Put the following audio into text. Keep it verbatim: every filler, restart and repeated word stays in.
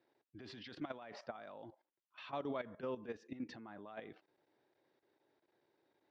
This is just my lifestyle. How do I build this into my life?